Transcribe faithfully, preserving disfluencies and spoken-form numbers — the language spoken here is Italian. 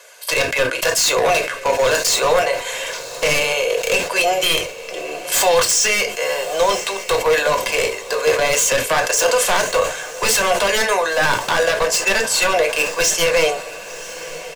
più abitazioni, più popolazione e, e quindi forse eh, non tutto quello che doveva essere fatto è stato fatto. Questo non toglie nulla alla considerazione che questi eventi